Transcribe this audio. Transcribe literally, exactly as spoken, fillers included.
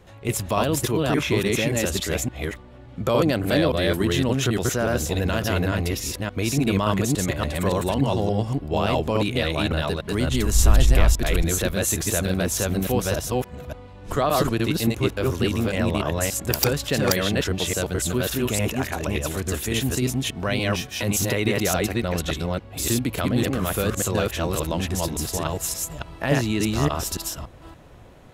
It's vital to appreciate its ancestry. Boeing unveiled the original triple seven in the nineteen nineties, meeting the market's demand for a long-haul, wide-body airliner that bridged the size gap between the seven sixty-seven and seven forty-seven. Crafted with the input of leading airlines, the first-generation triple seven swiftly gained accolades for their efficiency, range, and state-of-the-art technology, soon becoming the preferred selection for long-distance flights. As years passed,